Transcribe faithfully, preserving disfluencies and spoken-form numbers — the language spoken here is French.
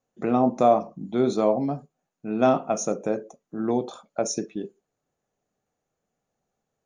planta deux ormes, l'un à sa tête, l'autre à ses pieds.